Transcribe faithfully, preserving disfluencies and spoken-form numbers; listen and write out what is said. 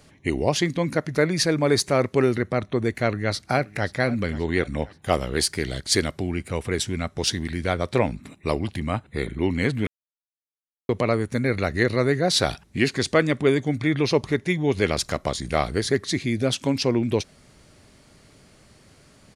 y Washington capitaliza el malestar por el reparto de cargas atacando al gobierno cada vez que la escena pública ofrece una posibilidad a Trump. La última, el lunes, para detener la guerra de Gaza, y es que España puede cumplir los objetivos de las capacidades exigidas con solo un dos